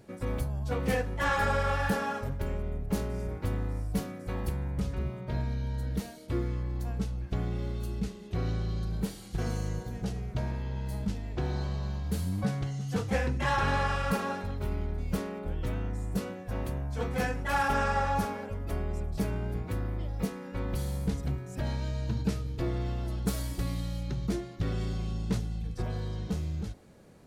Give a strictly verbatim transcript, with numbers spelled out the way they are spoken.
좋겠다. 좋겠다. 좋겠다.